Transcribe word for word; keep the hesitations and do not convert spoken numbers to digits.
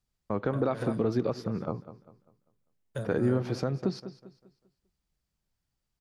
هو كان بيلعب في البرازيل اصلا الاول، تقريبا في آه، سانتوس.